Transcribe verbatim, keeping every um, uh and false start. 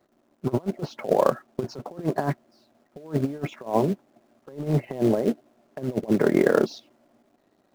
Relentless Tour, with supporting acts Four Year Strong, Framing Hanley, and The Wonder Years.